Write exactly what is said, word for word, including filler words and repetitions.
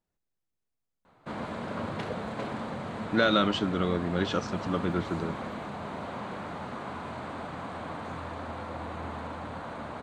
لا لا مش الدرجه دي، ماليش اصلا في الابيض والاسود.